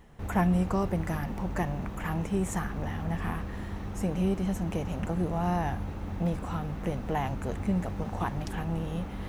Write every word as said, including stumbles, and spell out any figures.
ครั้งนี้ก็เป็นการพบกันครั้งที่สามแล้วนะคะสิ่งที่ดิฉันสังเกตเห็นก็คือว่ามีความเปลี่ยนแปลงเกิดขึ้นกับคุณขวัญในครั้งนี้